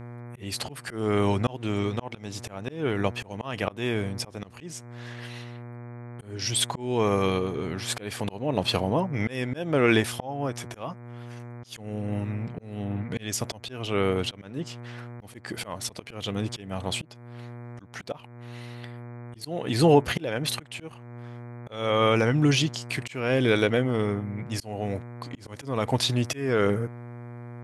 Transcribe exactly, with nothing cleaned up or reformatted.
Et il se trouve qu'au nord de au nord de la Méditerranée, heu, l'Empire romain a gardé, heu, une certaine emprise heu, jusqu'au, heu, jusqu'à l'effondrement de l'Empire romain, mais même, heu, les Francs et cetera, qui ont ont et les Saint-Empires ge germaniques ont fait que enfin, Saint-Empire germanique qui émerge ensuite, p plus tard. Ils ont ils ont repris la même structure, heu, la même logique culturelle, la même, hem, ils ont ils ont été dans la continuité, heu